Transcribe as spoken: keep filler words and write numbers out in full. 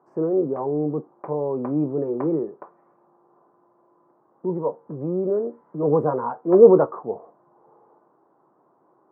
x는 영부터 이분의 일. 여기 봐. 위는 요거잖아. 요거보다 크고.